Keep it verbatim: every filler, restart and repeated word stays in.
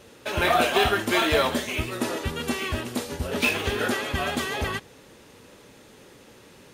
Make a different video.